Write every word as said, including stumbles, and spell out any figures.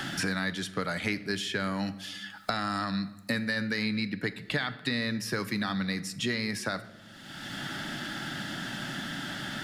And I just put, I hate this show. Um, and then they need to pick a captain. Sophie nominates Jace. Have